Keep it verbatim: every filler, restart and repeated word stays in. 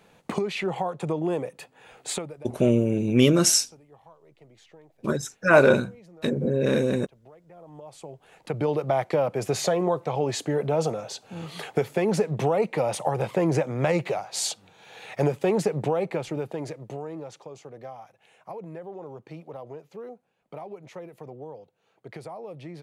Push your heart to the limit so that com Minas. Mas, cara, é... to build it back up is the same work the Holy Spirit does in us. Mm-hmm. The things that break us are the things that make us. And the things that break us are the things that bring us closer to God. I would never want to repeat what I went through, but I wouldn't trade it for the world because I love Jesus.